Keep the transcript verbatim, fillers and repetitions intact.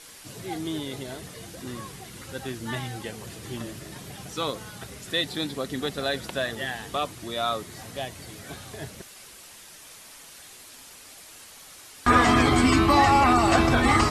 Me here. Mm. That is Menge opinion. So, stay tuned for Kimbeta Lifestyle. Yeah. Pap, we out. I got you.